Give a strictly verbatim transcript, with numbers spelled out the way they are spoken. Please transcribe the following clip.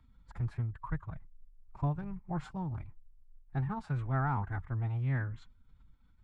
is consumed quickly, clothing more slowly, and houses wear out after many years.